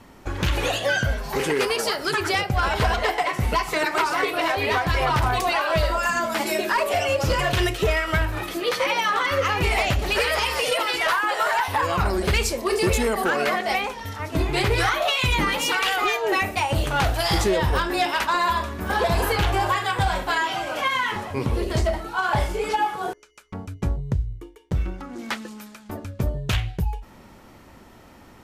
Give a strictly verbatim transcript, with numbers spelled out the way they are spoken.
Tanisha, look at Jaguar. That's your happy birthday party. Hi, Tanisha. Up in the camera. Tanisha, hey, Tanisha, what you here for? I'm here. I should have happy birthday. What you here for? I'm here. Uh, yeah, you said good. I know her like five. Yeah. Oh, she don't.